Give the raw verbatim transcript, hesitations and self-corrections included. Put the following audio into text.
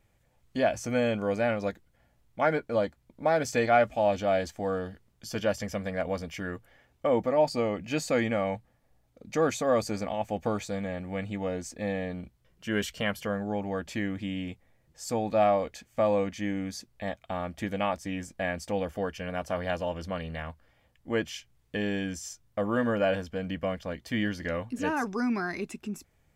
Yeah, so then Rosanna was like, my like my mistake, I apologize for suggesting something that wasn't true. Oh, but also, just so you know, George Soros is an awful person, and when he was in Jewish camps during World War Two, he sold out fellow Jews um, to the Nazis and stole their fortune, and that's how he has all of his money now, which is a rumor that has been debunked like two years ago. It's, it's not a rumor, it's a conspiracy.